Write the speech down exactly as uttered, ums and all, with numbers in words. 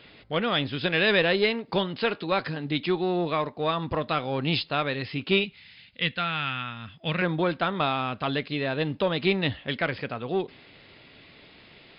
Bueno, hain zuzen ere, beraien kontzertuak ditugu gaurkoan protagonista bereziki, eta horren bueltan ba, taldekidea den Tomekin elkarrizketa dugu.